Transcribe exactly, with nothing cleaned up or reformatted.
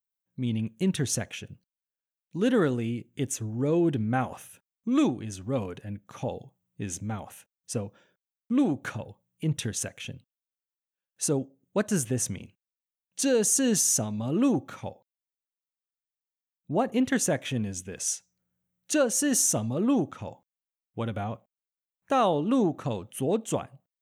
meaning intersection. Literally, it's road mouth. 路 is road and 口 is mouth. So 路口 intersection. So what does this mean? 这是什么路口? What intersection is this? 这是什么路口? What about 到路口左转?